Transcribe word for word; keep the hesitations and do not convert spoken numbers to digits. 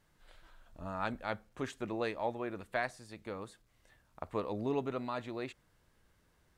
Uh, I, I push the delay all the way to the fastest it goes. I put a little bit of modulation.